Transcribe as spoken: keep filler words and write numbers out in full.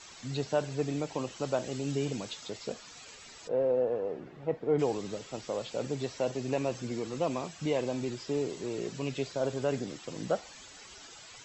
cesaret edebilme konusunda ben emin değilim açıkçası. Ee, hep öyle olur zaten savaşlarda. Cesaret edilemez gibi görünür ama bir yerden birisi e, bunu cesaret eder günün sonunda.